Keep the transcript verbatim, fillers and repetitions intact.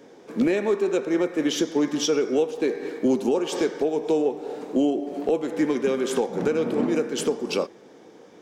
Nemojte da primate više političare uopšte u dvorište, pogotovo u objektima gde vam je stoka, da ne otromirate stoku džabe.